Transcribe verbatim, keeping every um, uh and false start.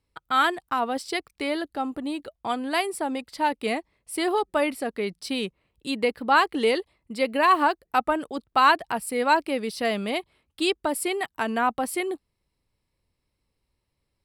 आन आवश्यक तेल कम्पनीक ऑनलाइन समीक्षाकेँ सेहो पढ़ि सकैत छी, ई देखबाक लेल जे ग्राहक अपन उत्पाद आ सेवा के विषयमे की पसिन्न आ नापसिन्न।